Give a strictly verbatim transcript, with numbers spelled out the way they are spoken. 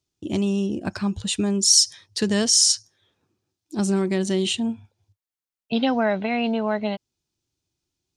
Any accomplishments to this as an organization? You know, we're a very new organization.